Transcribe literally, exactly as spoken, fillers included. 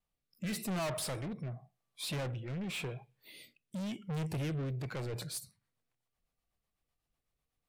Истина абсолютна, всеобъемлющая и не требует доказательств.